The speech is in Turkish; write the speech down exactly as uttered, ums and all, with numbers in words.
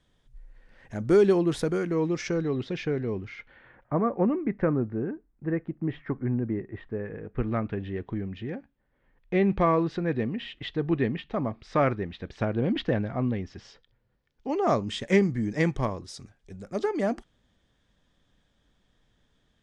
Yani böyle olursa böyle olur, şöyle olursa şöyle olur. Ama onun bir tanıdığı direkt gitmiş çok ünlü bir işte pırlantacıya, kuyumcuya. En pahalısı ne demiş? İşte bu demiş. Tamam, sar demiş. Tabii sar dememiş de yani anlayın siz. Onu almış ya, en büyüğün, en pahalısını. Adam ya